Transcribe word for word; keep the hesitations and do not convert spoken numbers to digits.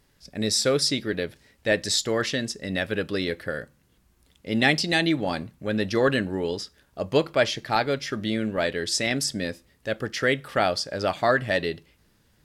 and is so secretive that distortions inevitably occur. In nineteen ninety-one, when the Jordan Rules, a book by Chicago Tribune writer Sam Smith that portrayed Krause as a hard-headed,